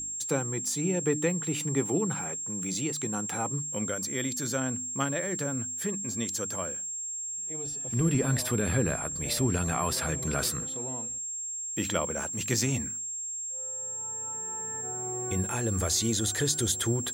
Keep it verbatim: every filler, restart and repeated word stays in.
mit sehr bedenklichen Gewohnheiten, wie Sie es genannt haben? Um ganz ehrlich zu sein, meine Eltern finden es nicht so toll. Nur die Angst vor der Hölle hat mich so lange aushalten lassen. Ich glaube, er hat mich gesehen. In allem, was Jesus Christus tut,